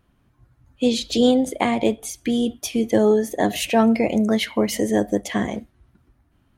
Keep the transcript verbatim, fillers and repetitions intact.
His genes added speed to those of stronger English horses of the time.